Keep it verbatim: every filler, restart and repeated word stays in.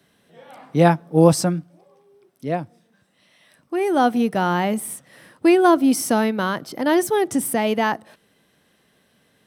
Yeah, awesome. Yeah. We love you guys. We love you so much. And I just wanted to say that